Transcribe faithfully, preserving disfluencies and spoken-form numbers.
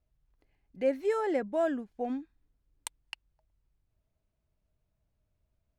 Ɖeviwo le bɔlu ƒom.